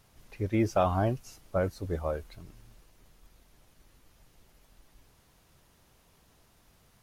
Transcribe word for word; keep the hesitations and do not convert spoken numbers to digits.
Theresa Heinz beizubehalten.